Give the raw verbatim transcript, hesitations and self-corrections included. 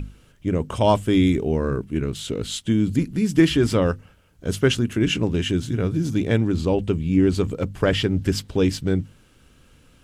you know, coffee or, you know, stews. These dishes are, especially traditional dishes, you know, this is the end result of years of oppression, displacement.